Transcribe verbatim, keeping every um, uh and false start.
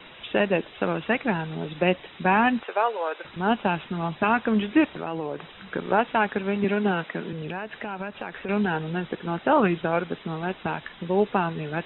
sēdēt savos ekrānos, bet bērns valodu mācās no tā, ka viņš dzird valodu, ka vecāki ar viņu runā, ka viņi redz, kā vecāks runā, nu nevis no televizora, bet no vecāka lūpām, ja